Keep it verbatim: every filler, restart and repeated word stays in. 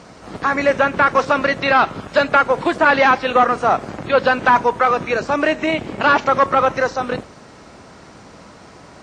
हामीले जनताको समृद्धि र जनताको खुशहाली हासिल गर्नु छ। त्यो जनताको प्रगति र समृद्धि, राष्ट्रको प्रगति र समृद्धि